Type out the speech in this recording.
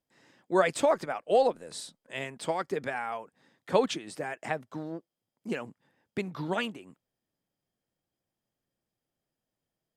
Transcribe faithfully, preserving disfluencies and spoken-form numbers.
where I talked about all of this and talked about coaches that have, you know, been grinding